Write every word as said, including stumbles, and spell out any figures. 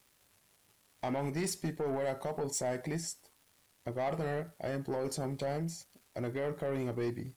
Among these people were a couple cyclist, a gardener I employed sometimes, and a girl carrying a baby.